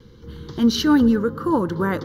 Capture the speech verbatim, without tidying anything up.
ensuring you record where it